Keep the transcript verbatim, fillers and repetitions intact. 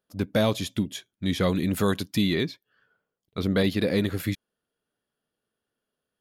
de pijltjestoets nu zo'n inverted T is. Dat is een beetje de enige visie